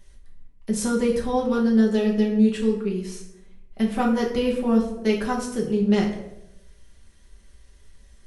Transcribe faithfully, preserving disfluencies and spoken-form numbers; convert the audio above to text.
And so they told one another their mutual griefs, and from that day forth they constantly met.